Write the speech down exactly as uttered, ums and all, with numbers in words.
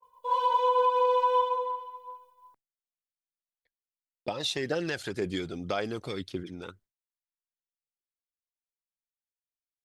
Ben şeyden nefret ediyordum, Dinoco ekibinden.